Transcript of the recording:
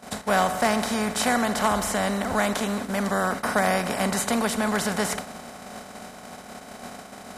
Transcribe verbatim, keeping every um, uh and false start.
Well, thank you, Chairman Thompson, Ranking Member Craig, and distinguished members of this